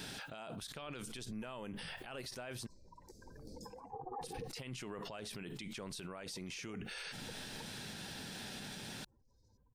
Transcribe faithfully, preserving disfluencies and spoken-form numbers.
uh, it was kind of just known Alex Davison potential replacement at Dick Johnson Racing should